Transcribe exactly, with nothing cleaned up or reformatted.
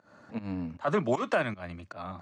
음. 다들 모였다는 거 아닙니까?